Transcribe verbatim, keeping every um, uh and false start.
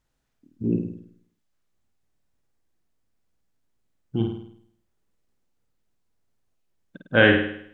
مم. مم. اي.